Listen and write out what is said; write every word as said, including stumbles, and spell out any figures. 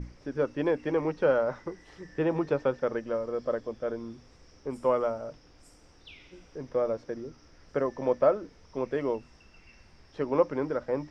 Sí, o sea, tiene, tiene mucha tiene mucha salsa Rick, la verdad, para contar en, en toda la en toda la serie. Pero como tal, como te digo, según la opinión de la gente,